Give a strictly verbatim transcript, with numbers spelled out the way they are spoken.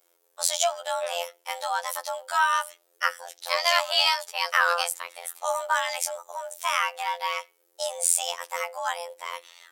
Och så gjorde hon det ändå, därför att hon gav allt. Ja, det var helt, helt ja. magiskt faktiskt. Och hon bara liksom, hon vägrade inse att det här går inte.